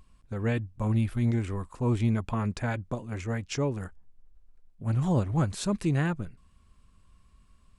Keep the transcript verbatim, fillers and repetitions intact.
The red, bony fingers were closing upon Tad Butler's right shoulder, when all at once something happened.